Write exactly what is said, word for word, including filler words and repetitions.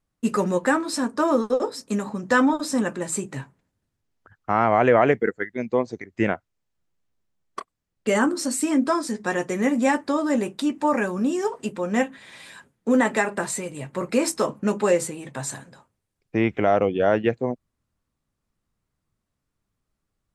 y convocamos a todos y nos juntamos en la placita. Ah, vale, vale, perfecto entonces, Cristina. Quedamos así entonces para tener ya todo el equipo reunido y poner una carta seria, porque esto no puede seguir pasando. Sí, claro, ya, ya esto